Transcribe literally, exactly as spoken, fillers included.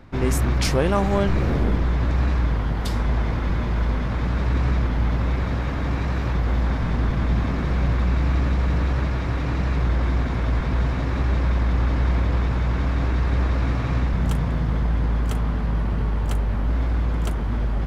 Nächsten Trailer holen.